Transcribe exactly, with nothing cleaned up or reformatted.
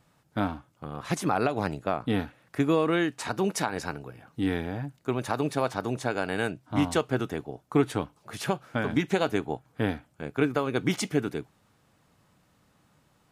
아. 어, 하지 말라고 하니까 예. 그거를 자동차 안에서 하는 거예요. 예. 그러면 자동차와 자동차 간에는 아. 밀접해도 되고. 그렇죠. 그렇죠. 예. 또 밀폐가 되고. 예. 예. 그러다 보니까 밀집해도 되고.